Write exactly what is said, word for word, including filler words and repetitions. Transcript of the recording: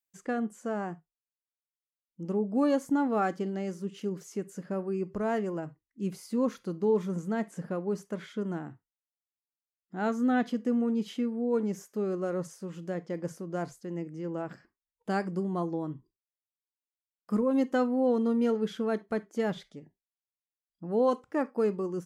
с конца. Другой основательно изучил все цеховые правила и все, что должен знать цеховой старшина. А значит, ему ничего не стоило рассуждать о государственных делах, так думал он. Кроме того, он умел вышивать подтяжки. Вот какой был